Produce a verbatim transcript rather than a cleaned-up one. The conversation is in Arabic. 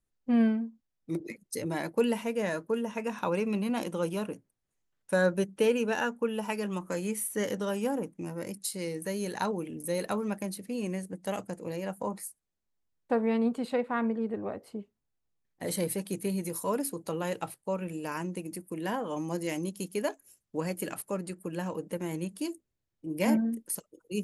مم. ما كل حاجة كل حاجة حوالين مننا اتغيرت. فبالتالي بقى كل حاجة المقاييس اتغيرت، ما بقتش زي الأول. زي الأول ما كانش فيه، نسبة الطلاق كانت قليلة خالص. طب يعني انتي شايفة اعمل ايه دلوقتي؟ شايفاكي تهدي خالص وتطلعي الأفكار اللي عندك دي كلها، غمضي عينيكي كده وهاتي الأفكار دي كلها قدام عينيكي، جد مم. صغريها